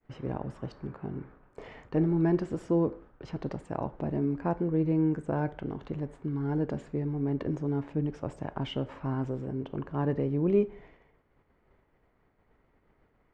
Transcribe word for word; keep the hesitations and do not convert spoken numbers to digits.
nicht wieder ausrichten können. Denn im Moment ist es so, ich hatte das ja auch bei dem Kartenreading gesagt und auch die letzten Male, dass wir im Moment in so einer Phönix aus der Asche Phase sind. Und gerade der Juli